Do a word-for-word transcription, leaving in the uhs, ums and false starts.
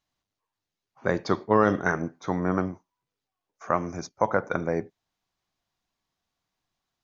They took Urim and Thummim from his pocket and they